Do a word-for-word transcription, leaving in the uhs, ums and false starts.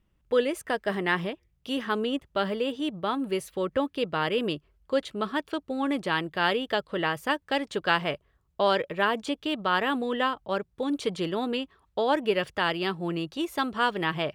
Police का कहना है कि हमीद पहले ही बम विस्फोटों के बारे में कुछ महत्वपूर्ण जानकारी का खुलासा कर चुका है और राज्य के बारामूला और पुंछ जिलों में और गिरफ्तारियां होने की संभावना है।